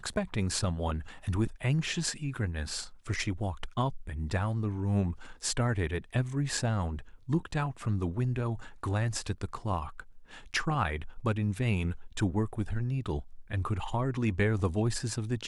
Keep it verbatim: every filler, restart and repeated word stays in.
expecting someone, and with anxious eagerness, for she walked up and down the room, started at every sound, looked out from the window, glanced at the clock, tried, but in vain, to work with her needle, and could hardly bear the voices of the